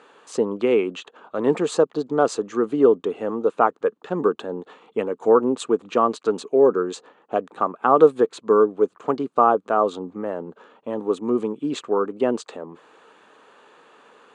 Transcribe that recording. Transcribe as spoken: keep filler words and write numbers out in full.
Disengaged, an intercepted message revealed to him the fact that Pemberton, in accordance with Johnston's orders, had come out of Vicksburg with twenty-five thousand men and was moving eastward against him.